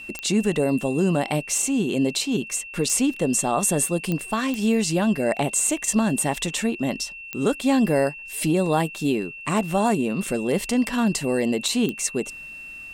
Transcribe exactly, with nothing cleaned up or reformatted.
with Juvederm Voluma X C in the cheeks, perceived themselves as looking five years younger at six months after treatment. Look younger, feel like you. Add volume for lift and contour in the cheeks with